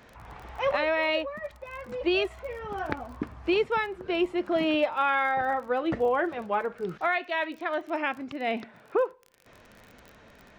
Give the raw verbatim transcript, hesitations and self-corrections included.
Anyway, these these ones basically are really warm and waterproof. All right, Gabby, tell us what happened today. Whew.